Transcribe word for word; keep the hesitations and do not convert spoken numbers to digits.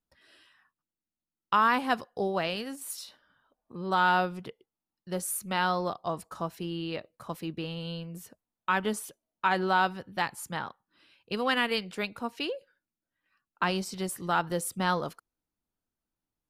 I have always loved the smell of coffee, coffee beans. I just, I love that smell. Even when I didn't drink coffee, I used to just love the smell of